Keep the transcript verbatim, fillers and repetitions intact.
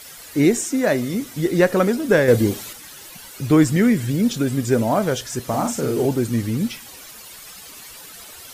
esse aí, e, e aquela mesma ideia, Bill, dois mil e vinte, dois mil e dezenove, acho que se passa, ou dois mil e vinte,